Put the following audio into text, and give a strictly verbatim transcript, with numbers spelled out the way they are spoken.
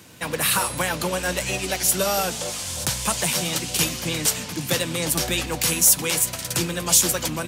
With a hot round going under eighty like a slug. Pop the hand, the K-pins. Do better mans with bait, no K-Swiss. Demon in my shoes like I'm running.